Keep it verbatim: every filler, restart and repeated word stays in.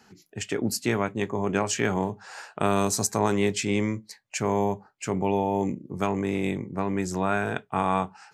ešte uctievať niekoho ďalšieho sa stala niečím, čo, čo bolo veľmi, veľmi zlé a